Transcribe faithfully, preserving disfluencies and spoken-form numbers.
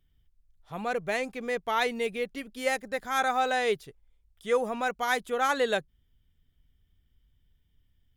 हमर बैंकमे पाइ नेगेटिव किएक देखा रहल अछि? क्यौ हमर पाइ चोरा लेलक?